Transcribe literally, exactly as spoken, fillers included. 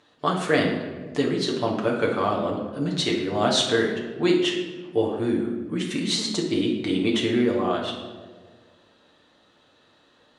My friend, there is upon Pocock Island a materialised spirit, which, or who, refuses to be dematerialised.